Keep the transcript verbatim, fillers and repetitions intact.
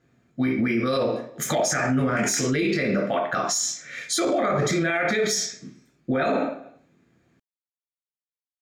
We, we will, of course, have nuance later in the podcast. So what are the two narratives? Well,